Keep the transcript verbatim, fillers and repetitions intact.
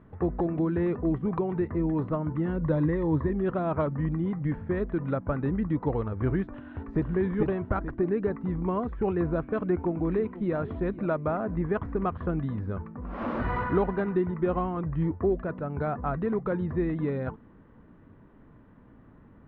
aux Congolais, aux Ougandais et aux Zambiens d'aller aux Émirats arabes unis du fait de la pandémie du coronavirus. Cette mesure impacte négativement sur les affaires des Congolais qui achètent là-bas diverses marchandises. L'organe délibérant du Haut-Katanga a délocalisé hier